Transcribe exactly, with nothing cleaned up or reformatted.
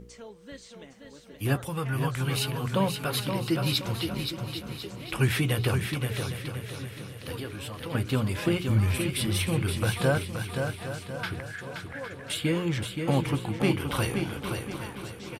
Il a probablement duré si longtemps parce qu'il était discontinué, truffé d'interviews. La guerre de Cent Ans a été en effet une succession de batailles, sièges entrecoupés de trêves.